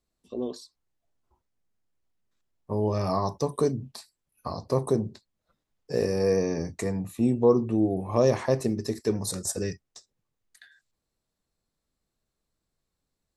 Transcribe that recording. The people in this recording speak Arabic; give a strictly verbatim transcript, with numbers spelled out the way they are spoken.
خلاص. هو اعتقد اعتقد آه كان في برضو هايا حاتم بتكتب مسلسلات.